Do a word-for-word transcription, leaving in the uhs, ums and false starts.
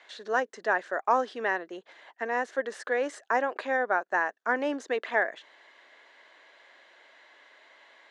should like to die for all humanity, and as for disgrace, I don't care about that. Our names may perish.